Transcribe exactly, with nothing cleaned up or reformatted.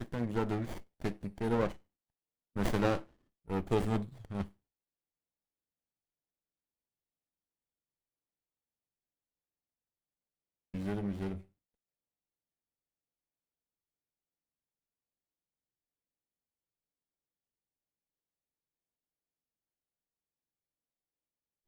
gerçekten güzel dövüş teknikleri var. Mesela e, Pözme İzlerim izlerim.